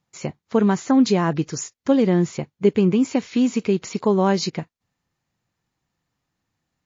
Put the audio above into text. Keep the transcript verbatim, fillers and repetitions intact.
formação de hábitos, tolerância, dependência física e psicológica.